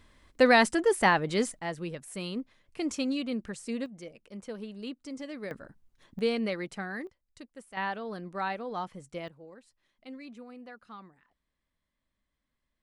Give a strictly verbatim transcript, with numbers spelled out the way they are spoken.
The rest of the savages, as we have seen, continued in pursuit of Dick until he leaped into the river. Then they returned, took the saddle and bridle off his dead horse, and rejoined their comrade.